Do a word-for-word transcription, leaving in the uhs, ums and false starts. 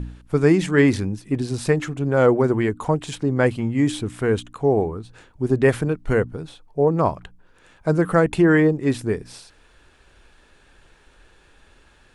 For these reasons, it is essential to know whether we are consciously making use of first cause with a definite purpose or not, and the criterion is this.